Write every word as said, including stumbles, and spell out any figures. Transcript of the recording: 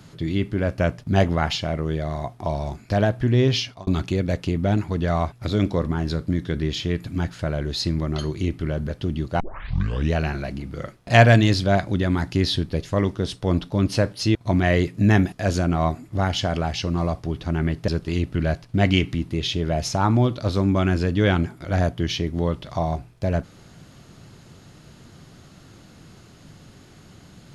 épületet megvásárolja a település annak érdekében, hogy a, az önkormányzat működését megfelelő színvonalú épületbe tudjuk állítani a jelenlegiből. Erre nézve ugye már készült egy faluközpont koncepció, amely nem ezen a vásárláson alapult, hanem egy tervezett épület megépítésével számolt, azonban ez egy olyan lehetőség volt a telep